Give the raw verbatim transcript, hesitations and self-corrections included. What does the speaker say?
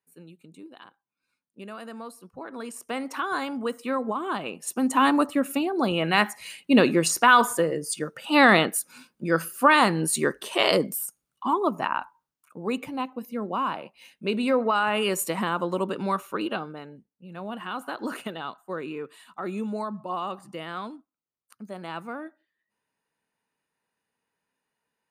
And you can do that. You know, and then most importantly, spend time with your why. Spend time with your family. And that's, you know, your spouses, your parents, your friends, your kids, all of that. Reconnect with your why. Maybe your why is to have a little bit more freedom. And you know what? How's that looking out for you? Are you more bogged down than ever?